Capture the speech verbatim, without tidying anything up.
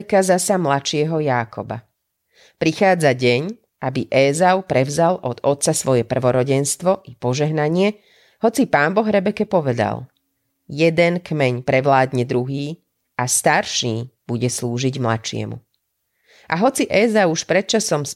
zasa mladšieho Jákoba. Prichádza deň, aby Ézau prevzal od otca svoje prvorodenstvo i požehnanie, hoci Pán Boh Rebeke povedal: jeden kmeň prevládne druhý a starší bude slúžiť mladšiemu. A hoci Ézau už predčasom